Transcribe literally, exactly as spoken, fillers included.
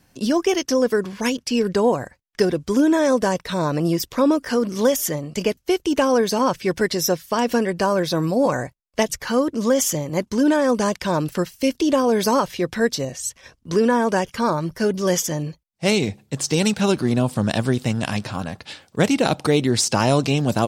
you'll get it delivered right to your door. Go to Blue Nile dot com and use promo code LISTEN to get fifty dollars off your purchase of five hundred dollars or more. That's code LISTEN at Blue Nile dot com for fifty dollars off your purchase. Blue Nile dot com, code LISTEN. Hey, it's Danny Pellegrino from Everything Iconic. Ready to upgrade your style game without